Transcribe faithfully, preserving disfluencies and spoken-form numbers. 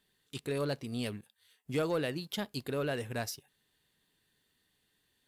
y creo la tiniebla. Yo hago la dicha y creo la desgracia.